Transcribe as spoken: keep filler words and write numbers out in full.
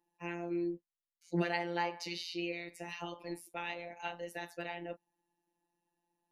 um, what I like to share to help inspire others. That's what I know.